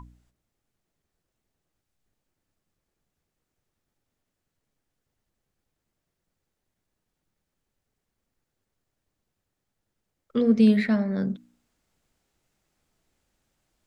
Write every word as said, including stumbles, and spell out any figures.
陆地上的